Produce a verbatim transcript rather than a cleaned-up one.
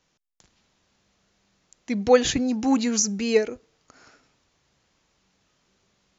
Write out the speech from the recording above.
ты больше не будешь сбер